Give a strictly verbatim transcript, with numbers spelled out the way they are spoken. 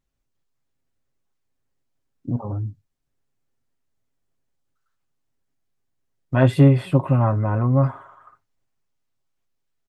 آه. ماشي، شكرا على المعلومة.